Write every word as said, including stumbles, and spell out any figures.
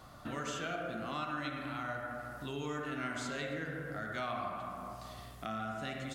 Worship and honoring our Lord and our Savior, our God. Uh, thank you